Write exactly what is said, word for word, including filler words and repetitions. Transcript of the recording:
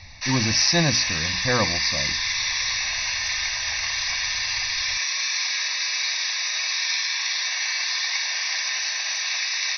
It was a sinister and terrible sight.